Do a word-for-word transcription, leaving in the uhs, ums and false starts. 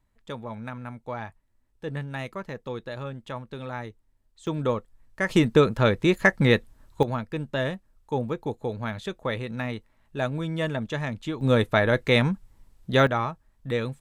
trong vòng năm năm qua. Tình hình này có thể tồi tệ hơn trong tương lai. Xung đột, các hiện tượng thời tiết khắc nghiệt, khủng hoảng kinh tế cùng với cuộc khủng hoảng sức khỏe hiện nay là nguyên nhân làm cho hàng triệu người phải đói kém. Do đó, để ứng